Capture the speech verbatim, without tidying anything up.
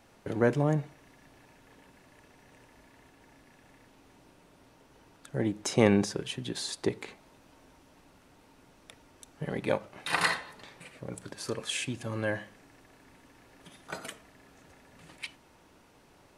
A red line. It's already tinned, so it should just stick. There we go. I'm going to put this little sheath on there.